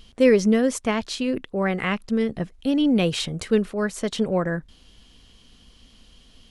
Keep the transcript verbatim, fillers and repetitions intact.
There is no statute or enactment of any nation to enforce such an order.